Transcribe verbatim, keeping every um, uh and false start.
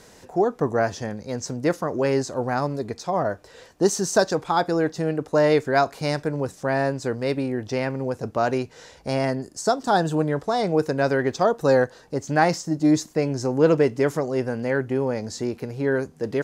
chord progression and some different ways around the guitar. This is such a popular tune to play if you're out camping with friends, or maybe you're jamming with a buddy. And sometimes when you're playing with another guitar player, it's nice to do things a little bit differently than they're doing, so you can hear the difference